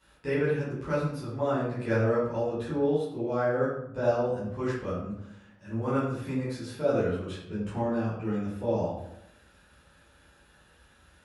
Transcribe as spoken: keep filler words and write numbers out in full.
David had the presence of mind to gather up all the tools, the wire, bell, and push button, and one of the phoenix's feathers, which had been torn out during the fall.